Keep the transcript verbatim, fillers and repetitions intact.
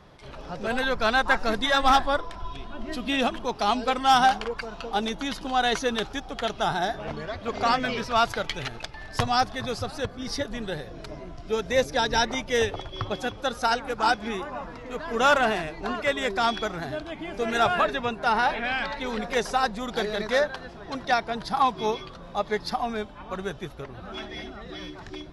मैंने जो कहना था कह दिया वहाँ पर, चूंकि हमको काम करना है और नीतीश कुमार ऐसे नेतृत्व करता है जो काम में विश्वास करते हैं। समाज के जो सबसे पीछे दिन रहे, जो देश की आज़ादी के पचहत्तर साल के बाद भी जो कुड़ा रहे हैं, उनके लिए काम कर रहे हैं। तो मेरा फर्ज बनता है कि उनके साथ जुड़ कर करके उनकी आकांक्षाओं को अपेक्षाओं में परिवर्तित करूँ।